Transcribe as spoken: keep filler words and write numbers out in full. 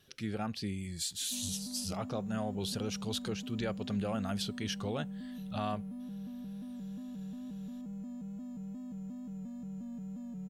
v rámci základného alebo stredoškolského štúdia a potom ďalej na vysokej škole. A